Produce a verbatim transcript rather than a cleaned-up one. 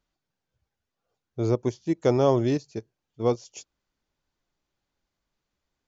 запусти канал вести двадцать четыре